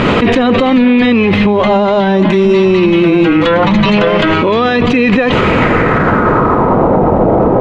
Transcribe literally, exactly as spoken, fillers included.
تطمن فؤادي وتذكر